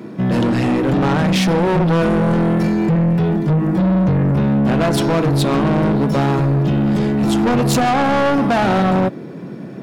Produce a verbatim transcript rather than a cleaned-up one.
little head on my shoulder. Now that's what it's all about. It's what it's all about.